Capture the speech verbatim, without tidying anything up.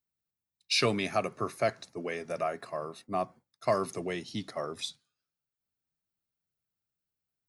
show me how to perfect the way that I carve, not carve the way he carves.